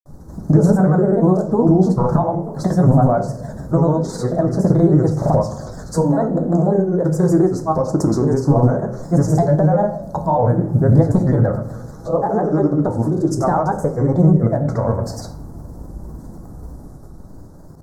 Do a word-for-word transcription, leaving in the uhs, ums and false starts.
Deus agregou tools para ser vários. Não, electricity is cost. So when the electricity is cost to this water, this is entire component gets together. So as a result of which it starts emitting electrons.